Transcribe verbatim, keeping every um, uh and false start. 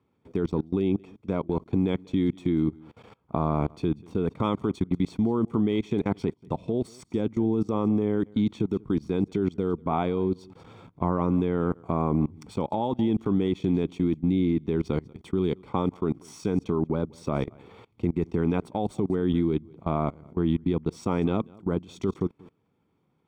There's a link that will connect you to uh, to, to the conference. It'll give you some more information. Actually, the whole schedule is on there. Each of the presenters, their bios are on there. Um, so all the information that you would need, there's a, it's really a conference center website can get there. And that's also where you would, uh, where you'd be able to sign up, register for